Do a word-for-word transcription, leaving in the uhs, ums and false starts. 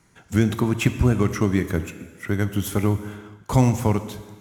wyjątkowo ciepłego człowieka, człowieka, który stwarzał komfort